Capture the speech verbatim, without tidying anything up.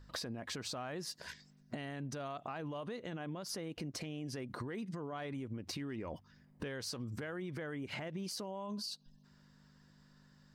and exercise. And uh, I love it. And I must say it contains a great variety of material. There's some very, very heavy songs.